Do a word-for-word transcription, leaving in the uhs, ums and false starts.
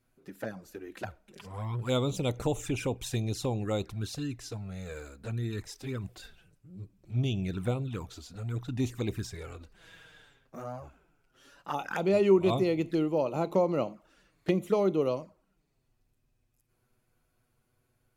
åttiofem så är det ju klart. Liksom. Ja, och även sån där coffee shop singer-songwriter-musik som är, den är extremt mingelvänlig också, så den är också diskvalificerad. Ja, ja men jag gjorde ja. ett eget urval. Här kommer de. Pink Floyd då då.